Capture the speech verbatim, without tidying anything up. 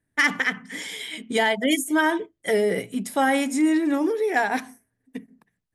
Ya resmen e, itfaiyecilerin olur ya.